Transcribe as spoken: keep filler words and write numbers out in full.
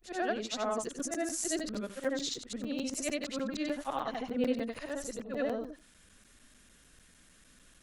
Surely Charles is the system of friendship between me to say that you will be a father having made an accursed will.